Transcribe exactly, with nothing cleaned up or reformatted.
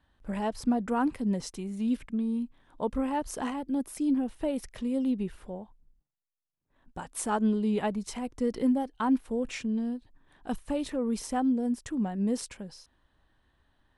Perhaps my drunkenness deceived me, or perhaps I had not seen her face clearly before. But suddenly I detected in that unfortunate a fatal resemblance to my mistress.